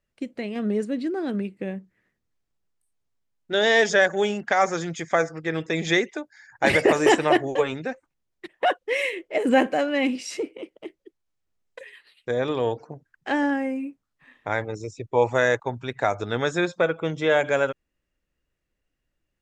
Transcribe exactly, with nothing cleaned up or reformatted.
que tem a mesma dinâmica. Não é, já é ruim em casa, a gente faz porque não tem jeito, aí vai fazer isso na rua ainda. Exatamente. É louco. Ai, Ai, mas esse povo é complicado, né? Mas eu espero que um dia a galera